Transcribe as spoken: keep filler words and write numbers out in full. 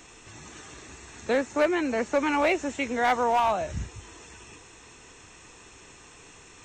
They're swimming. They're swimming away so she can grab her wallet.